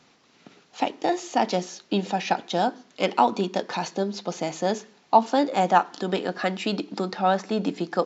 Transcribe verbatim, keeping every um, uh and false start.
Factors such as infrastructure and outdated customs processes often add up to make A country notoriously difficult